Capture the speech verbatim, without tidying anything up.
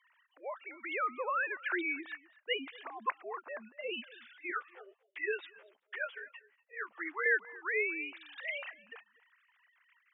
Walking beyond the line of trees, they saw before them a fearful, dismal desert, everywhere gray sand.